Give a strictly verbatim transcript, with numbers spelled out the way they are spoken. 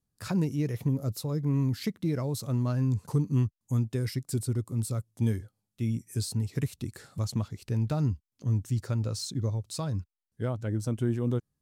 kann eine E-Rechnung erzeugen, schickt die raus an meinen Kunden und der schickt sie zurück und sagt, nö, die ist nicht richtig. Was mache ich denn dann? Und wie kann das überhaupt sein? Ja, da gibt es natürlich Unterschiede.